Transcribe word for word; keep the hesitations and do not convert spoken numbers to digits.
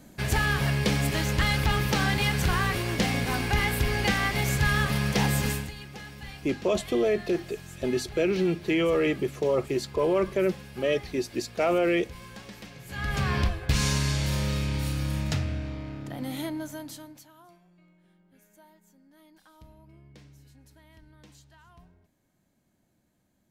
He postulated a dispersion theory before his coworker made his discovery. Deine Hände sind schon taub, das Salz in deinen Augen, zwischen Tränen und Staub.